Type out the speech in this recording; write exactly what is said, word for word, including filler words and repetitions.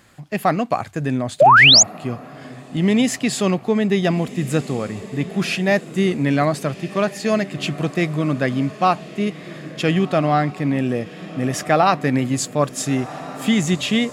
e fanno parte del nostro ginocchio. I menischi sono come degli ammortizzatori, dei cuscinetti nella nostra articolazione che ci proteggono dagli impatti, ci aiutano anche nelle, nelle scalate, negli sforzi fisici